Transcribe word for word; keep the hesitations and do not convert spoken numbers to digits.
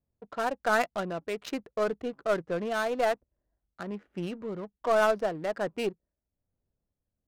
मुखार कांय अनपेक्षीत अर्थीक अडचणी आयल्यात आनी फी भरूंक कळाव जाल्ल्याखातीर